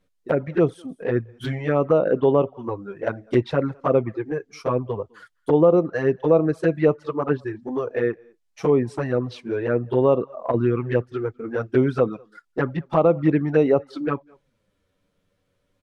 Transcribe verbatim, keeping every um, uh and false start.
Ya biliyorsun e, dünyada e, dolar kullanılıyor. Yani geçerli para birimi şu an dolar. Doların e, dolar mesela bir yatırım aracı değil. Bunu e, çoğu insan yanlış biliyor. Yani dolar alıyorum, yatırım yapıyorum. Yani döviz alıyorum. Yani bir para birimine yatırım yap.